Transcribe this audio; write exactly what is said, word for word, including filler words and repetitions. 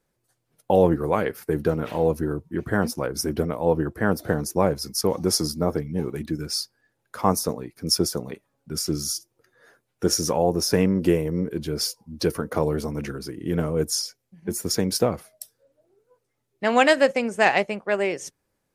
all of your life. They've done it all of your, your parents' lives. They've done it all of your parents' parents' lives. And so this is nothing new. They do this constantly, consistently. This is, this is all the same game, just different colors on the jersey. You know, it's, mm-hmm. it's the same stuff. Now, one of the things that I think really